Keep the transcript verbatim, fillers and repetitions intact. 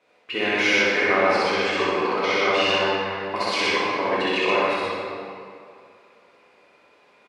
Pierwszy chyba raz w życiu odważyła się ostrzej odpowiedzieć ojcu.